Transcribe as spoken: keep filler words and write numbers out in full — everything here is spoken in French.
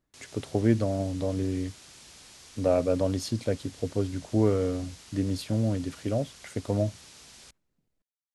Tu peux trouver dans, dans les, bah, bah, dans les sites là qui proposent du coup euh, des missions et des freelances. Tu fais comment?